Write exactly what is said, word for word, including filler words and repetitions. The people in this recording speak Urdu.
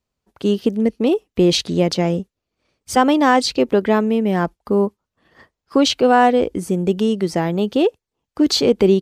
کی خدمت میں پیش کیا جائے۔ سامعین، آج کے پروگرام میں میں آپ کو خوشگوار زندگی گزارنے کے کچھ طریقے